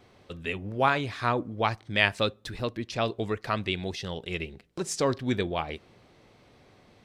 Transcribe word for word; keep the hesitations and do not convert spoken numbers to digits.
The why, how, what method to help your child overcome the emotional eating. Let's start with the why.